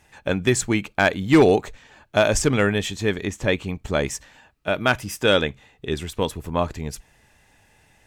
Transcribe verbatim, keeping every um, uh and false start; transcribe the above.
And this week at York, uh, a similar initiative is taking place. Uh, Matty Sterling is responsible for marketing and